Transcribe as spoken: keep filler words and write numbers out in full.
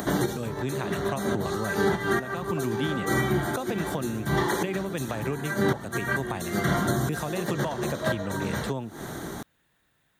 โดยพื้นฐานครอบครัวด้วยแล้วก็คุณรูดี้เนี่ยก็เป็นคนเรียกได้ว่าเป็นวัยรุ่นที่ปกติทั่วไปเลยคือเขาเล่นฟุตบอลให้กับทีมโรงเรียนช่วง